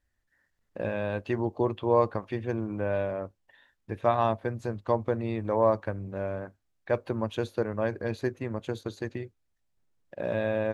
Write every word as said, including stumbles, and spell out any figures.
آه، تيبو كورتوا كان في في الدفاع فينسنت كومباني اللي هو كان آه، كابتن مانشستر يونايتد، آه، سيتي مانشستر سيتي. آه،